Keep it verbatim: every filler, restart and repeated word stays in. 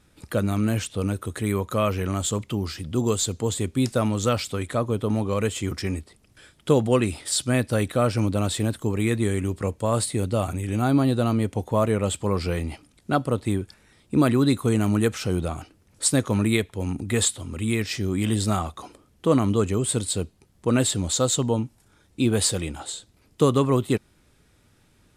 kad nam nešto netko krivo kaže ili nas optuži, dugo se poslije pitamo zašto i kako je to mogao reći i učiniti. To boli, smeta i kažemo da nas je netko uvrijedio ili upropastio dan ili najmanje da nam je pokvario raspoloženje. Naprotiv, ima ljudi koji nam uljepšaju dan. S nekom lijepom gestom, riječju ili znakom. To nam dođe u srce, ponesemo sa sobom i veseli nas. To dobro utječe